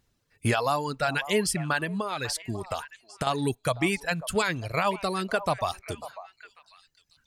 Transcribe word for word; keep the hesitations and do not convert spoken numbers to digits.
Ja lauantaina ensimmäinen maaliskuuta Tallukka Beat and Twang Rautalanka tapahtuma.